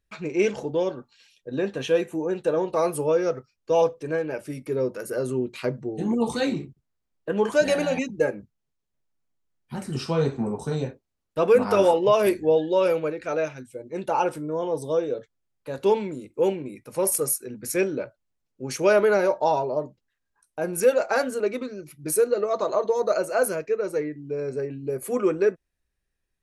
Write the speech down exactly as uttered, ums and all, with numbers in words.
ايه الخضار اللي انت شايفه انت لو انت عيل صغير تقعد تنقنق فيه كده وتقزقزه وتحبه؟ الملوخيه. الملوخيه جميله يا جدا. هات له شويه ملوخيه طب انت، مع والله الفلفل. والله وما ليك عليها حلفان، انت عارف ان وانا صغير كانت امي امي تفصص البسله وشويه منها يقع على الارض، انزل انزل اجيب البسله اللي وقعت على الارض واقعد ازقزها كده زي ال- زي الفول واللب.